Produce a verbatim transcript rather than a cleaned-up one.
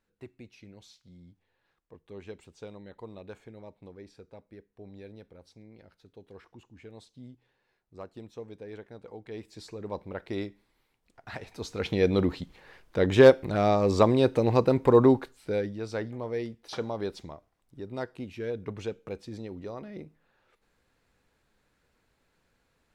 typy činností, protože přece jenom jako nadefinovat nový setup je poměrně pracný a chce to trošku zkušeností, zatímco vy tady řeknete, OK, chci sledovat mraky a je to strašně jednoduchý. Takže za mě tenhle ten produkt je zajímavý třema věcma. Jednak, že je dobře precizně udělaný,